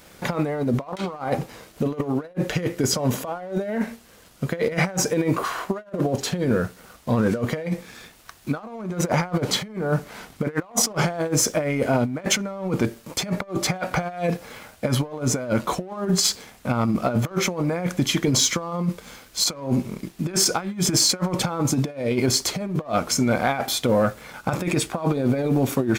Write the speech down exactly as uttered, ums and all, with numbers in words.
on there in the bottom right, the little red pick that's on fire there, okay, it has an incredible tuner on it, okay? Not only does it have a tuner, but it also has a uh, metronome with a tempo tap pad, as well as uh, chords, um, a virtual neck that you can strum. So this, I use this several times a day. It's ten bucks in the App Store. I think it's probably available for your